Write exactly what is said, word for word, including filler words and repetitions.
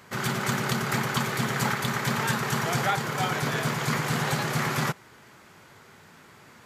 Drop your phone in there.